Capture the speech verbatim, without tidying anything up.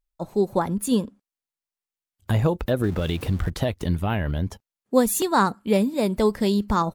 保护环境。I hope everybody can protect environment. 我希望人人都可以保